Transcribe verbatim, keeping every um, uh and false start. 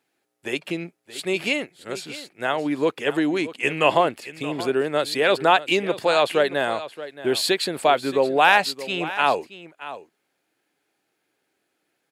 they can they sneak can in. Sneak this is, in. Now we look every now we week look in the hunt. In teams the that are in the Seattle's not in the playoffs right now. They're six and five. They're the last team out.